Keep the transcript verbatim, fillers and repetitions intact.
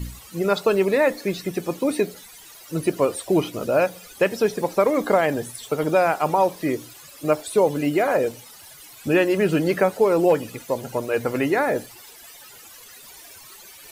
ни на что не влияет, фактически, типа, тусит, ну, типа, скучно, да? Ты описываешь, типа, вторую крайность, что когда Амалфи на все влияет, но я не вижу никакой логики в том, как он на это влияет,